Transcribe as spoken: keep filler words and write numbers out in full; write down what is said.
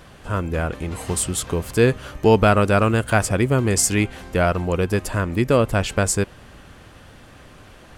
هم در این خصوص گفته با برادران قطری و مصری در مورد تمدید آتشبس